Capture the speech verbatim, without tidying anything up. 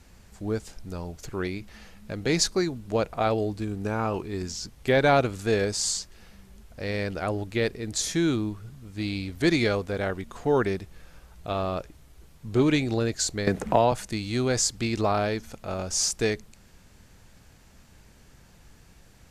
with GNOME three. And basically what I will do now is get out of this and I will get into the video that I recorded uh, booting Linux Mint off the U S B Live uh, stick